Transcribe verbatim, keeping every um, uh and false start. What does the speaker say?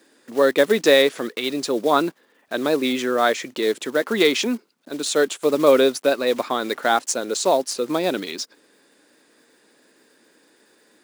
Work every day from eight until one, and my leisure I should give to recreation, and to search for the motives that lay behind the crafts and assaults of my enemies.